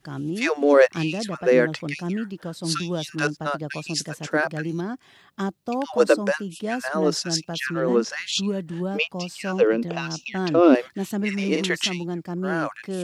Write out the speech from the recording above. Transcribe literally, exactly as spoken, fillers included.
kami. Anda dapat menelpon kami di nol dua sembilan empat tiga nol tiga satu tiga lima atau nol tiga sembilan sembilan empat sembilan dua dua nol delapan. Nah, sambil menunggu sambungan kami ke